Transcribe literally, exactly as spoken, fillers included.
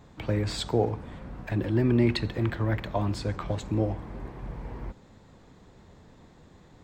player score. An eliminated incorrect answer cost more.